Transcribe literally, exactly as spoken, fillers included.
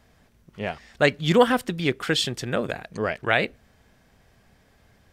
Yeah. Like, you don't have to be a Christian to know that. Right. Right?